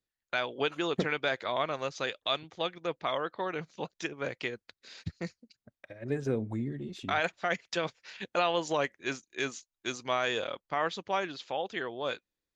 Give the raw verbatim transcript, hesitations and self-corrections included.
I wouldn't be able to turn it back on unless I unplugged the power cord and plugged it back in. That is a weird issue. I I don't, and I was like, is is is my uh, power supply just faulty or what?